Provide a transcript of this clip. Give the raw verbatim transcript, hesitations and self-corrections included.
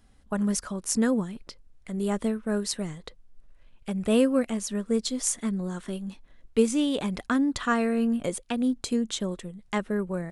One was called Snow White, and the other Rose Red, and they were as religious and loving, busy and untiring as any two children ever were.